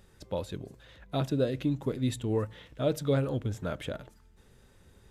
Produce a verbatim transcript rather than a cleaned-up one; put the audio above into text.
as possible. After that, you can quickly store. Now let's go ahead and open Snapchat.